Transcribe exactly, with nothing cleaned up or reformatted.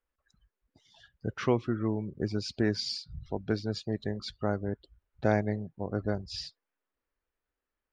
The trophy room is a space for business meetings, private dining or events.